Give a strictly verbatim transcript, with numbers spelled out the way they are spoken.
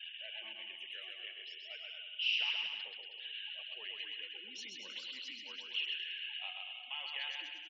that I don't think it's a fairly okay basis. I've had a shocking total of forty-three. We've seen worse. We've seen worse this year. Uh, Myles Gaskin,